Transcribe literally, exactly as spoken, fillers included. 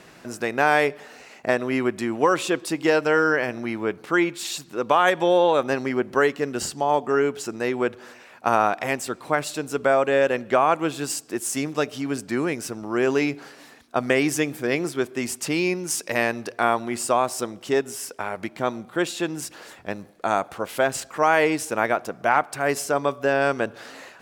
Wednesday night, and we would do worship together, and we would preach the Bible, and then we would break into small groups, and they would uh, answer questions about it. And God was just, it seemed like He was doing some really amazing things with these teens, and um, we saw some kids uh, become Christians and uh, profess Christ, and I got to baptize some of them, and